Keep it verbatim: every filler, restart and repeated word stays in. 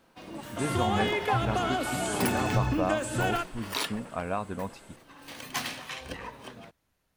Désormais, l'art gothique et l'art barbare sont en opposition à l'art de l'Antiquité.